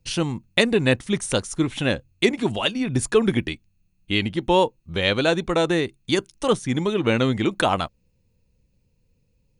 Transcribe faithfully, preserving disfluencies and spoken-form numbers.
വർഷം എന്റെ നെറ്റ്ഫ്ലിക്സ് സബ്സ്ക്രിപ്ഷന് എനിക്ക് വലിയ ഡിസ്കൗണ്ട് കിട്ടി. എനിക്കിപ്പോ വേവലാതിപ്പെടാതെ എത്ര സിനിമകൾ വേണമെങ്കിലും കാണാം.